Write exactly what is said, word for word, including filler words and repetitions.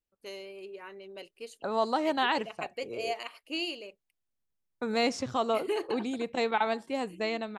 ت- يعني مالكيش في والله المسلسلات انا وكده، عارفة حبيت إيه، إيه. احكي لك. ماشي خلاص، قولي لي طيب عملتيها ازاي، انا